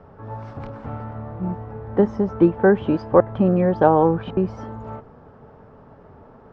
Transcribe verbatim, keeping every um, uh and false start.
This is Deefer. She's fourteen years old. She's